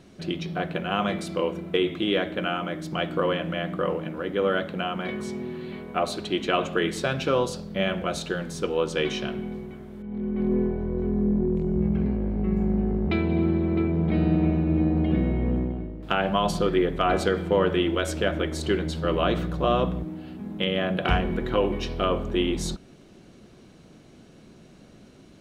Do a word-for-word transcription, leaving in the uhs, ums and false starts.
I teach economics, both A P economics, micro and macro, and regular economics. I also teach Algebra Essentials and Western Civilization. I'm also the advisor for the West Catholic Students for Life Club, and I'm the coach of the